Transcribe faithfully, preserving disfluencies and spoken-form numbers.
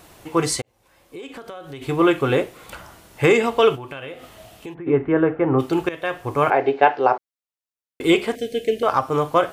কৰিছে। এই ক্ষেত্ৰত দেখিবলৈ গ'লে সেইসকল ভোটাৰে কিন্তু এতিয়ালৈকে নতুনকৈ এটা ভোটাৰ আইডি কাৰ্ড লাভ। এই ক্ষেত্ৰতে কিন্তু আপোনালোকৰ